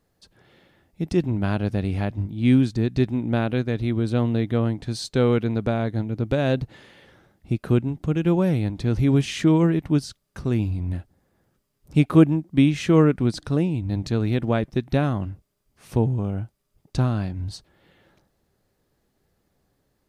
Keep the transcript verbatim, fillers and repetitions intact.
It didn't matter that he hadn't used it, didn't matter that he was only going to stow it in the bag under the bed. He couldn't put it away until he was sure it was clean. He couldn't be sure it was clean until he had wiped it down four times.